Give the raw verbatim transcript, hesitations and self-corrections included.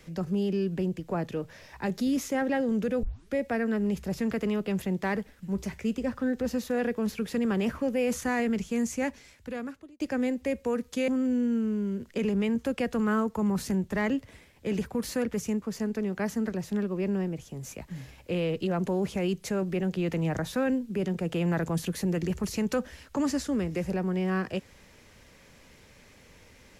dos mil veinticuatro. Aquí se habla de un duro golpe para una administración que ha tenido que enfrentar muchas críticas con el proceso de reconstrucción y manejo de esa emergencia, pero además políticamente porque es un elemento que ha tomado como central el discurso del presidente José Antonio Kast en relación al gobierno de emergencia. Mm. Eh, Iván Pobuje ha dicho, vieron que yo tenía razón, vieron que aquí hay una reconstrucción del diez por ciento. ¿Cómo se asume desde la moneda?